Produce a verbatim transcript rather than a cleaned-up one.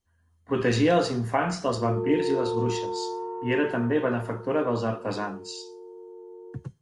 Protegia els infants dels vampirs i les bruixes, i era també benefactora dels artesans.